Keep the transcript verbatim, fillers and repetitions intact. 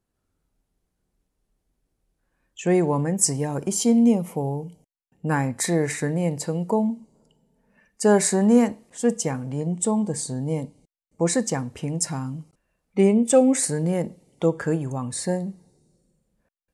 所以我们只要一心念佛，乃至十念成功。这十念是讲临终的十念，不是讲平常。临终十念都可以往生。